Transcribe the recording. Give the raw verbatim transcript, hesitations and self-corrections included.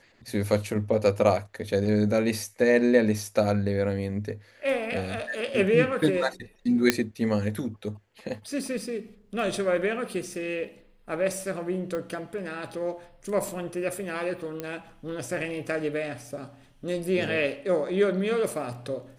Se faccio il patatrack, cioè deve- dalle stelle alle stalle veramente. È, Eh, è- è- è vero in una che se- in due settimane, tutto. Cioè, sì, sì, sì. No, dicevo, è vero che se avessero vinto il campionato, tu affronti la finale con una serenità diversa. Nel esatto. dire, "Oh, io il mio l'ho fatto,